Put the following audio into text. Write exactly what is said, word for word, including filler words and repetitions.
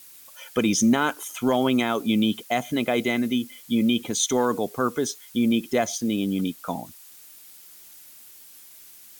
but he's not throwing out unique ethnic identity, unique historical purpose, unique destiny, and unique calling.